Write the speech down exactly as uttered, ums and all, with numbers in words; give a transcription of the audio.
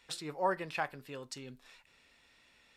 University of Oregon track and field team.